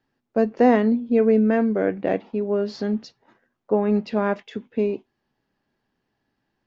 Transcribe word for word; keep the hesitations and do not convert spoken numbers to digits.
But then he remembered that he wasn't going to have to pay